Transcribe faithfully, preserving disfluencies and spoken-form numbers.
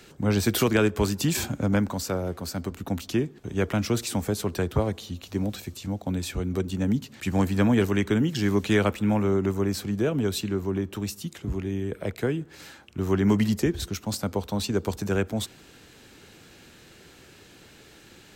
Moi, j'essaie toujours de garder le positif, même quand ça, quand c'est un peu plus compliqué. Il y a plein de choses qui sont faites sur le territoire et qui, qui démontrent effectivement qu'on est sur une bonne dynamique. Puis bon, évidemment, il y a le volet économique. J'ai évoqué rapidement le, le volet solidaire, mais il y a aussi le volet touristique, le volet accueil, le volet mobilité, parce que je pense que c'est important aussi d'apporter des réponses